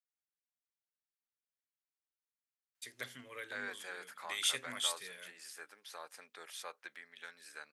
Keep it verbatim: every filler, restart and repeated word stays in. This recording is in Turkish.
Gerçekten moralim Evet bozuluyor. evet kanka Dehşet ben de maçtı az önce ya. izledim. Zaten dört saatte bir milyon izlenmiş.